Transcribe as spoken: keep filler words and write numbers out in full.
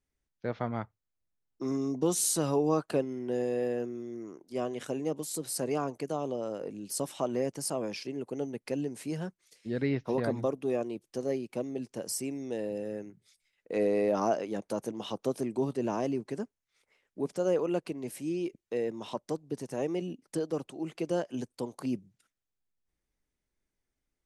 تفهمها. مم، بص هو كان آم، يعني خليني ابص سريعا كده على الصفحة اللي هي تسعة وعشرين اللي كنا بنتكلم فيها. يا ريت هو كان يعني. برضو يعني ابتدى يكمل تقسيم آم، آه، ع- يعني بتاعت المحطات الجهد العالي وكده. وابتدى يقول لك ان في آه، محطات بتتعمل تقدر تقول كده للتنقيب.